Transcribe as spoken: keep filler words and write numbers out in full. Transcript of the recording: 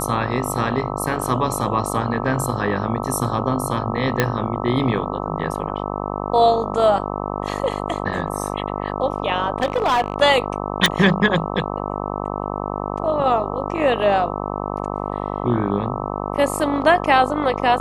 Sahi, Salih, sen sabah sabah sahneden sahaya, Hamit'i sahadan sahneye de Hamide'yi mi yolladın diye sorar. Oldu. Evet. Of ya, takıl artık. Tamam, okuyorum. Buyurun. Kasım'da Kazım'la Kasım